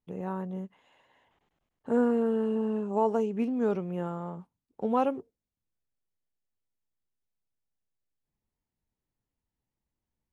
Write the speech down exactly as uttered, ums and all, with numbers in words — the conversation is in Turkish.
Yani eee, vallahi bilmiyorum ya. Umarım